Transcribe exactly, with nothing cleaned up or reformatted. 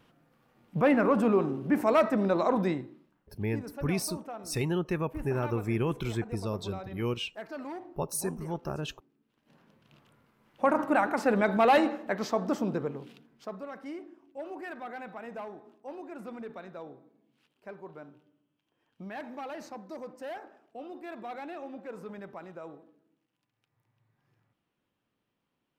Por isso, se ainda não teve a oportunidade de ouvir outros episódios anteriores, pode sempre voltar a escutar. হঠাৎ করে আকাশের মেঘমালাই একটা শব্দ শুনতে পেল। শব্দটা কি? অমুকের বাগানে পানি দাও, অমুকের জমিনে পানি দাও। খেয়াল করবেন, মেঘমালাই শব্দ হচ্ছে অমুকের বাগানে অমুকের জমিনে পানি দাও।